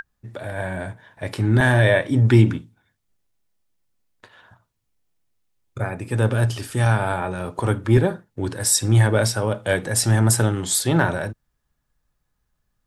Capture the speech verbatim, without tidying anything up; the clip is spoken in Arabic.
تبقى اكنها ايد بيبي. بعد كده بقى تلفيها على كرة كبيرة وتقسميها بقى، سواء تقسميها مثلا نصين على قد